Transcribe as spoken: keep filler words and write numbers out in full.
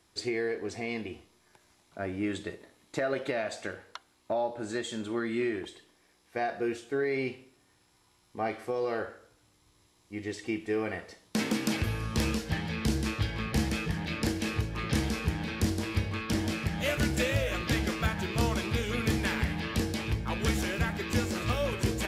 Here it was handy. I used it. Telecaster. All positions were used. Fat Boost three. Mike Fuller. You just keep doing it. Every day I think about you morning, noon, and night. I wish that I could just hold you